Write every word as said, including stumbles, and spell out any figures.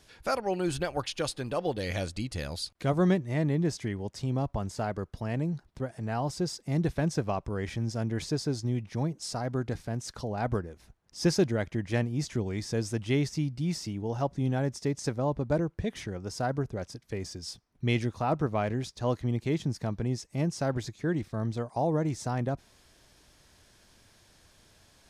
Federal News Network's Justin Doubleday has details. Government and industry will team up on cyber planning, threat analysis, and defensive operations under CISA's new Joint Cyber Defense Collaborative. CISA Director Jen Easterly says the J C D C will help the United States develop a better picture of the cyber threats it faces. Major cloud providers, telecommunications companies, and cybersecurity firms are already signed up.